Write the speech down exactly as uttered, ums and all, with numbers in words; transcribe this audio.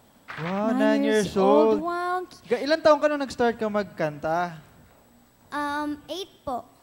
Wow, nine, nine years, years old. old. Wow. Ilan taon ka nung nag-start ka magkanta? Um, eight po.